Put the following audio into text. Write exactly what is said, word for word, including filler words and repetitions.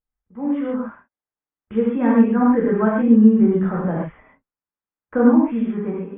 Bonjour, je suis un exemple de voix féminine de Microsoft. Comment puis-je vous aider?